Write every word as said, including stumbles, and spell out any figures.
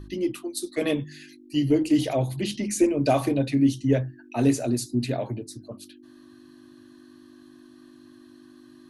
Dinge tun zu können, die wirklich auch wichtig sind und dafür natürlich dir alles, alles Gute auch in der Zukunft.